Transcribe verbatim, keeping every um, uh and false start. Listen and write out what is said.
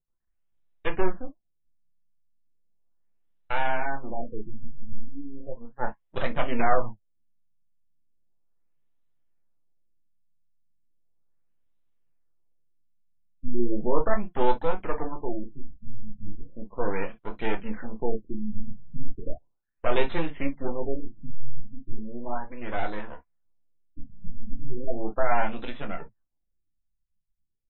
Entonces, ah, mira, va encaminado. Yo tampoco, pero como te gusta, correcto, porque dicen que la leche en sí tiene tiene más minerales, una gota nutricional.